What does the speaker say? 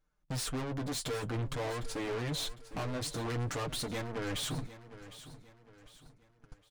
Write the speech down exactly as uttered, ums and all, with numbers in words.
This will be disturbing to all theories, unless the wind drops again very soon.